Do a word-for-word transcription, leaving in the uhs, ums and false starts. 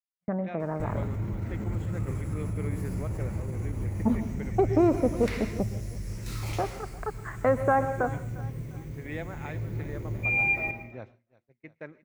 Claro, Integrada. cuando tú te comes una croqueta de un perro dices, guácala, sabe horrible. Pero pues, Exacto. se, se le llama, a eso se le llama paladar familiar. O sea, ¿qué tal,